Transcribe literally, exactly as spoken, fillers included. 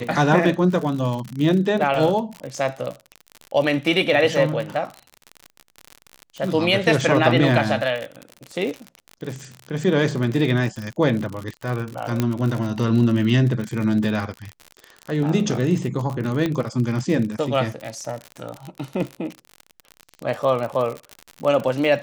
a darme cuenta cuando mienten claro, o... Exacto. O mentir y que nadie eso... se dé cuenta. O sea, tú no, mientes, pero nadie también. Nunca se atreve. ¿Sí? Pref- prefiero eso, mentir y que nadie se dé cuenta, porque estar claro. dándome cuenta cuando todo el mundo me miente, prefiero no enterarme. Hay un claro, dicho claro. que dice que ojos que no ven, corazón que no siente. Así que... Exacto. Mejor, mejor. Bueno, pues mira,